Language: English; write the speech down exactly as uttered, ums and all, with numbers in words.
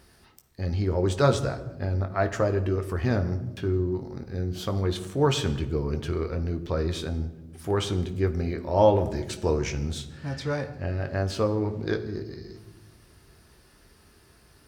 And he always does that. And I try to do it for him to, in some ways, force him to go into a new place and force him to give me all of the explosions. That's right. And, and so it,